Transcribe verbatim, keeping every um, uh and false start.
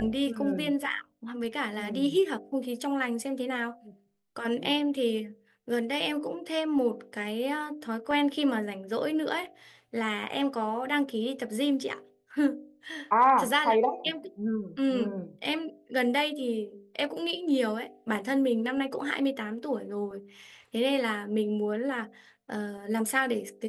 đi công Ừm. viên dạo với cả là đi Ừm. hít thở không khí trong lành xem thế nào. Ừm. Còn Ừm. em thì gần đây em cũng thêm một cái, a, thói quen khi mà rảnh rỗi nữa ấy, là em có đăng ký đi tập gym chị ạ. Thật À, ra là hay đấy! em cũng Ừm, ừm, ừm. em gần đây thì em cũng nghĩ nhiều ấy, bản thân mình năm nay cũng hai mươi tám tuổi rồi, thế nên là mình muốn là, ờ, làm sao để s cái